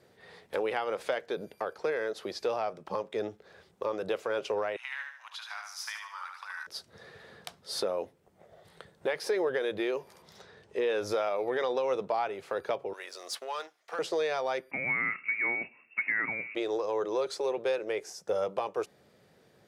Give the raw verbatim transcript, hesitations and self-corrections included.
And we haven't affected our clearance. We still have the pumpkin on the differential right here, which has the same amount of clearance. So next thing we're gonna do is uh, we're gonna lower the body for a couple reasons. One, personally, I like being lowered. It looks a little bit, it makes the bumpers